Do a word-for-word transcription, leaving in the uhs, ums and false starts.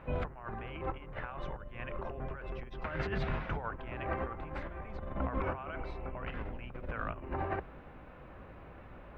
From our made in-house organic cold-pressed juice cleanses to organic protein smoothies, our products are in a league of their own.